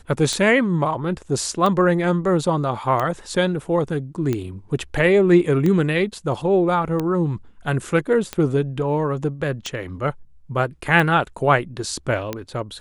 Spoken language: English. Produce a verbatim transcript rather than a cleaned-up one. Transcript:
At the same moment the slumbering embers on the hearth send forth a gleam which palely illuminates the whole outer room, and flickers through the door of the bedchamber, but cannot quite dispel its obscurity.